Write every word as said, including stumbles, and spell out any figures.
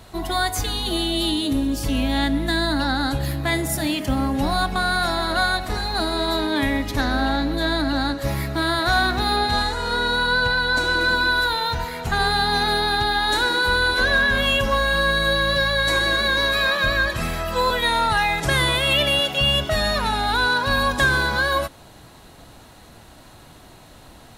着琴弦啊，伴随着我把歌儿唱啊啊啊！爱我富饶而美丽的宝岛。